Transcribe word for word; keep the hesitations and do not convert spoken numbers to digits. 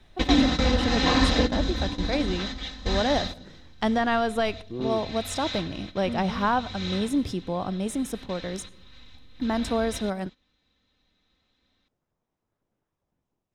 I should have watched it. That'd be fucking crazy. But what if? And then I was like, well, what's stopping me? Like, I have amazing people, amazing supporters, mentors who are in